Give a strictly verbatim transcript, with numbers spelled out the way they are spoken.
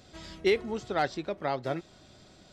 एक मुश्त राशि का प्रावधान